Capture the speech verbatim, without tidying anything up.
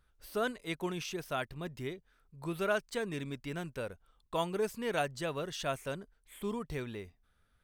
सन एकोणीसशे साठ मध्ये गुजरातच्या निर्मितीनंतर काँग्रेसने राज्यावर शासन सुरू ठेवले.